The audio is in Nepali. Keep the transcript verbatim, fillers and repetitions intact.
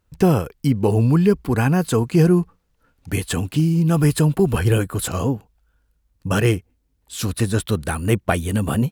त यी बहुमूल्य पुराना चौकीहरू बेचौँ कि नबेचौँ पो भइरहेको छ हौ। भरे सोचेजस्तो दाम नै पाइएन भने?